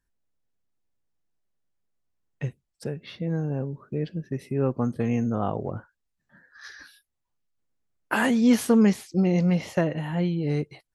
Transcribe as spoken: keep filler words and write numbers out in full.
Está lleno de agujeros y sigo conteniendo agua. Ay, eso me, me, me sa- ay, eh,